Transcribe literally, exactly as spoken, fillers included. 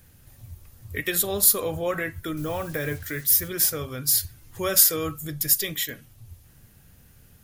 It is also awarded to non-directorate civil servants who have served with distinction.